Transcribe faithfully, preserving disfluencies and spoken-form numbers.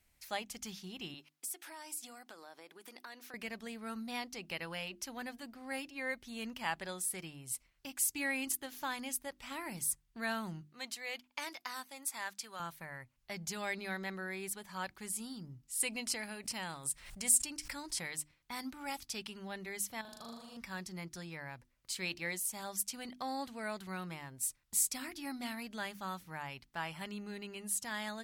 flight to Tahiti. Surprise your beloved with an unforgettably romantic getaway to one of the great European capital cities. Experience the finest that Paris, Rome, Madrid, and Athens have to offer. Adorn your memories with hot cuisine, signature hotels, distinct cultures, and breathtaking wonders found only in continental Europe. Treat yourselves to an old-world romance. Start your married life off right by honeymooning in style